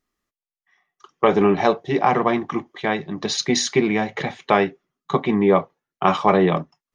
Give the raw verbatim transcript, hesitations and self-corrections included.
Roedden nhw'n helpu arwain grwpiau yn dysgu sgiliau crefftau, coginio a chwaraeon.